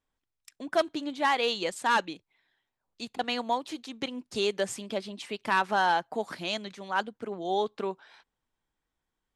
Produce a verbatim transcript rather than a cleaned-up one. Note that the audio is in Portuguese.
um campinho de areia, sabe? E também um monte de brinquedo, assim, que a gente ficava correndo de um lado para o outro.